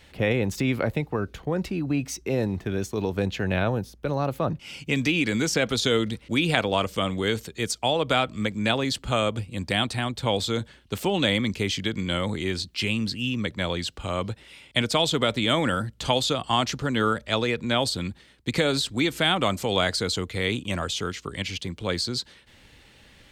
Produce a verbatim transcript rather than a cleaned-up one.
Okay, and Steve, I think we're twenty weeks into this little venture now, and it's been a lot of fun. Indeed, and this episode we had a lot of fun with. It's all about McNelly's Pub in downtown Tulsa. The full name, in case you didn't know, is James E. McNelly's Pub. And it's also about the owner, Tulsa entrepreneur Elliot Nelson, because we have found on Full Access OK in our search for interesting places